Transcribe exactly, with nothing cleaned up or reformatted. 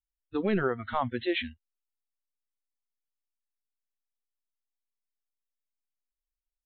The winner of a competition.